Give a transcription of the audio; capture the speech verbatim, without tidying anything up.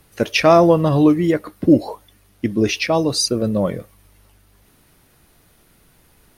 Стирчало на голові, як пух, і блищало сивиною.